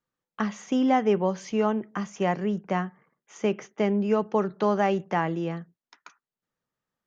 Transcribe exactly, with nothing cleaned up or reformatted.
Así la devoción hacia Rita se extendió por toda Italia.